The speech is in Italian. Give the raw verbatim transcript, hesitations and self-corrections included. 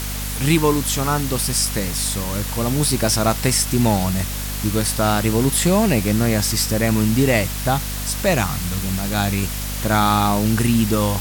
rivoluzionando se stesso. Ecco, la musica sarà testimone di questa rivoluzione che noi assisteremo in diretta, sperando che magari tra un grido